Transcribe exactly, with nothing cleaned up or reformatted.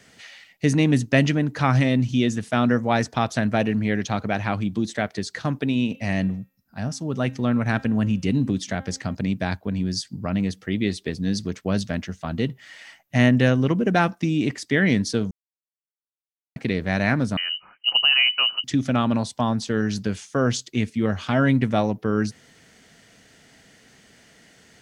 His name is Benjamin Cahen. He is the founder of Wise Pops. I invited him here to talk about how he bootstrapped his company. And I also would like to learn what happened when he didn't bootstrap his company back when he was running his previous business, which was venture funded, and a little bit about the experience of executive at Amazon. Two phenomenal sponsors. The first, if you're hiring developers,